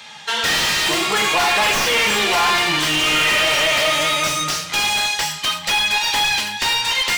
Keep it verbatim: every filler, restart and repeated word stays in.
富贵花开千万年。